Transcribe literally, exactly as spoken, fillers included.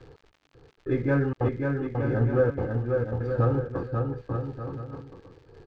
également également également